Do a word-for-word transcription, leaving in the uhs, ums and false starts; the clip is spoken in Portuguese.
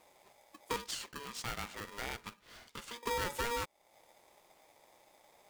Antes de começar a jornada, eu fui conversando